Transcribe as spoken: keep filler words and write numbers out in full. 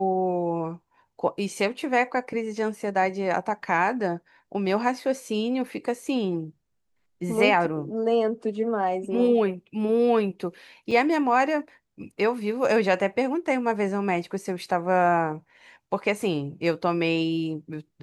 co- E se eu tiver com a crise de ansiedade atacada, o meu raciocínio fica assim, Muito zero. lento demais, né? Muito, muito. E a memória, eu vivo, eu já até perguntei uma vez ao médico se eu estava. Porque assim, eu tomei.